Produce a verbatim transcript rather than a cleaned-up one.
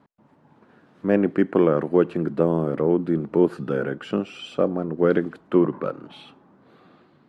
Many people are walking down a road in both directions, someone wearing turbans.